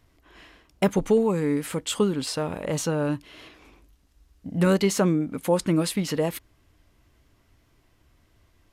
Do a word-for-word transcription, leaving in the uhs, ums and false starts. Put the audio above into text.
Apropos øh, fortrydelser, altså noget af det, som forskning også viser, det er,